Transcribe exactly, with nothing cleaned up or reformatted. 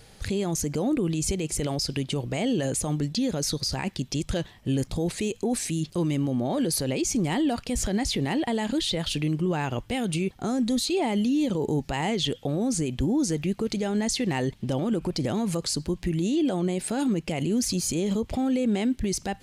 Prêt en seconde au lycée d'excellence de Diourbel, semble dire Source A qui titre le trophée aux filles. Au même moment, Le Soleil signale l'Orchestre national à la recherche d'une gloire perdue. Un dossier à lire aux pages onze et douze du quotidien national. Dans le quotidien Vox Populi, l'on informe qu'Aliou Cissé reprend les mêmes plus